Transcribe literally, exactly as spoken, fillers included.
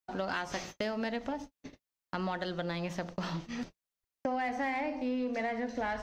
आप लोग आ सकते हो मेरे पास, हम मॉडल बनाएंगे सबको। तो ऐसा है कि मेरा जो क्लास